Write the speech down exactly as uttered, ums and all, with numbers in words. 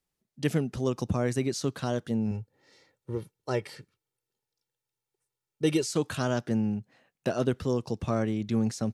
different political parties, they get so caught up in like they get so caught up in the other political party doing something